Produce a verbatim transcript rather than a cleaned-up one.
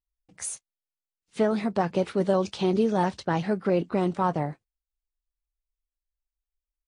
Fill her bucket with old candy left by her great-grandfather.